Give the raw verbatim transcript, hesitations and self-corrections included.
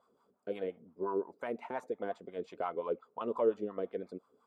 Again, a fantastic matchup against Chicago. Like, Wendell Carter Junior might get in some